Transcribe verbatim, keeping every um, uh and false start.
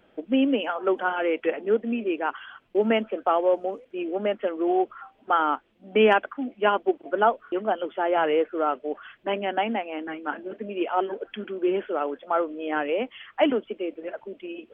မင်းမင်အောင်လှုပ်ထားတဲ့အတွက်အမျိုးသမီးတွေက women empower ဒီ women role မှာနေရာတစ်ခုရဖို့ဘယ်လောက်ရုန်းကန်လှုပ်ရှားရတယ်ဆိုတာကိုနိုင်ငံတိုင်းနိုင်ငံတိုင်းမှာအမျိုးသမီးတွေအားလုံးအတူတူပဲဆိုတာကိုကျမတို့မြင်ရတယ်အဲ့လိုဖြစ်တဲ့အတွက်အခုဒီ